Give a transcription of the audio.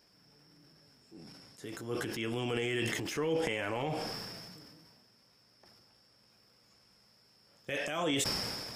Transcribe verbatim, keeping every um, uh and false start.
Take a look at the illuminated control panel. Hey, Al, you